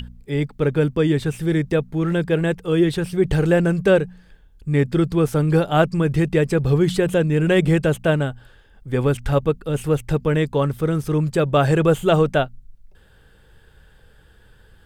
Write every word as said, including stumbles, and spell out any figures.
एक प्रकल्प यशस्वीरित्या पूर्ण करण्यात अयशस्वी ठरल्यानंतर नेतृत्व संघ आतमध्ये त्याच्या भविष्याचा निर्णय घेत असताना व्यवस्थापक अस्वस्थपणे कॉन्फरन्स रूमच्या बाहेर बसला होता.